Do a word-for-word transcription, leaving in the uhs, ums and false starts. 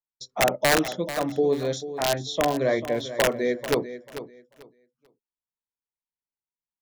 are also composers and songwriters for their group.